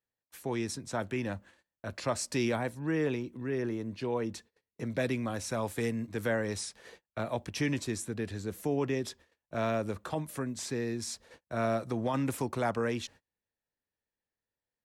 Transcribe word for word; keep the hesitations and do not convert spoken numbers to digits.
four years since I've been a, a trustee, I've really, really enjoyed embedding myself in the various uh, opportunities that it has afforded, uh, the conferences, uh, the wonderful collaboration.